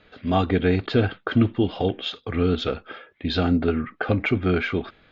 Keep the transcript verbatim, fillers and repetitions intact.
Margareta Knuppelholz-Rosa designed the controversial